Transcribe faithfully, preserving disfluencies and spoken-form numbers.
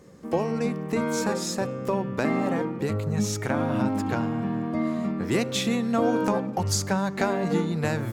Politice se to bere pěkně zkrátka, většinou to odskákají neví.